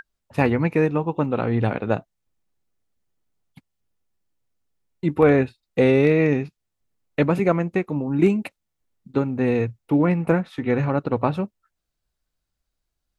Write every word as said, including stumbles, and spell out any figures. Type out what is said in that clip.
O sea, yo me quedé loco cuando la vi, la verdad. Y pues es, es básicamente como un link donde tú entras, si quieres ahora te lo paso,